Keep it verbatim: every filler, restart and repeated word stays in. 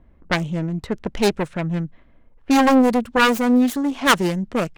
by him and took the paper from him, feeling that it was unusually heavy and thick.